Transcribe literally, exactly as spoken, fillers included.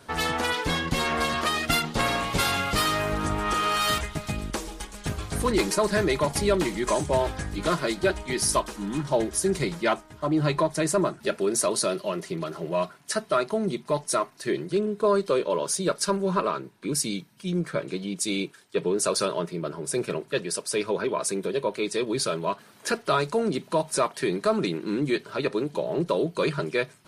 歡迎收聽美國之音粵語廣播，而家係一月十五號星期日，下面係國際新聞。日本首相岸田文雄話，七大工業國集團應該對俄羅斯入侵烏克蘭表示堅強嘅意志。日本首相岸田文雄星期六一月十四號喺華盛頓一個記者會上話，七大工業國集團今年五月喺日本廣島舉行嘅